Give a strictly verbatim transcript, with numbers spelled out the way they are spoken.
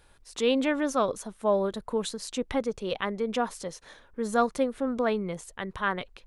Stranger results have followed a course of stupidity and injustice resulting from blindness and panic.